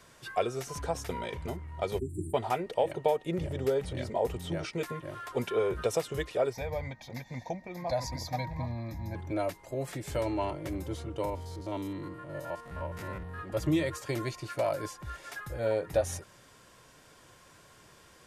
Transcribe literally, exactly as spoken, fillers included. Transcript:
Alles ist das Custom-Made, ne? Also von Hand aufgebaut, individuell ja. zu diesem Auto zugeschnitten. Ja. Ja. Und äh, das hast du wirklich alles selber mit, mit einem Kumpel gemacht? Das ist mit, mit einer Profifirma in Düsseldorf zusammen äh, aufgebaut. Was mir extrem wichtig war, ist, äh, dass